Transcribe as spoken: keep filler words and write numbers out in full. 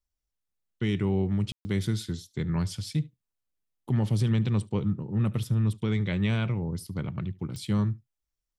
pero muchas veces este, no es así. Como fácilmente nos puede, una persona nos puede engañar o esto de la manipulación